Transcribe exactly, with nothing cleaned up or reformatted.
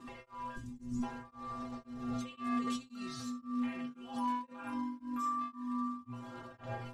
Take the keys and lock them up.